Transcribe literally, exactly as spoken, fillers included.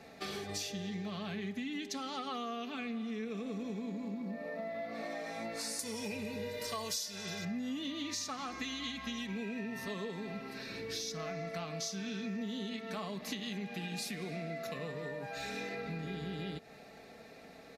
亲爱的战友，宋涛是你杀敌的母后，山岗是你高挺的胸口。